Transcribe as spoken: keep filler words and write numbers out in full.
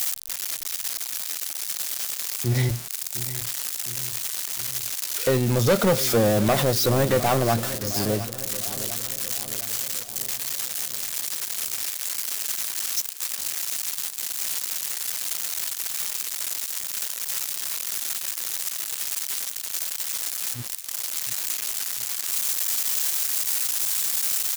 المذاكرة في المرحلة الثانوية كانت عاملة معاك ازاي؟